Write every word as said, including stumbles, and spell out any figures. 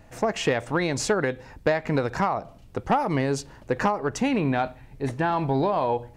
flex shaft reinserted back into the collet. The problem is the collet retaining nut is down below